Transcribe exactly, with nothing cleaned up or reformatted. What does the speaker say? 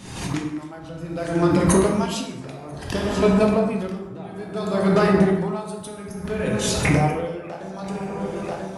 nu mai plătim dacă mă întrecolăm mașina. Trebuie să plătim plătit. Dacă dai în tribunal să ți-o recuperezi. Dar